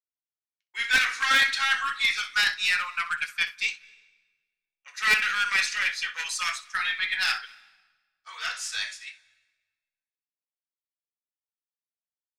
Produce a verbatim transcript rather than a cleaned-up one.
We've been a prime-time rookies of Matt Nieto, number to fifty. I'm trying to earn my stripes here, Bo Sox. I'm trying to make it happen. Oh, that's sexy.